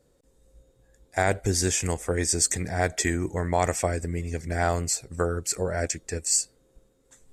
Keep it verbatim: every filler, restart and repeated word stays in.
Adpositional phrases can add to or modify the meaning of nouns, verbs, or adjectives.